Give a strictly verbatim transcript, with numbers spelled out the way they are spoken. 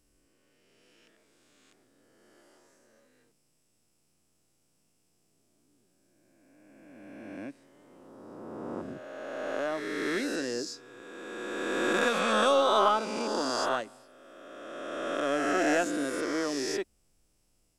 The reason is because we know a lot of people in this life. The estimate is that we're only six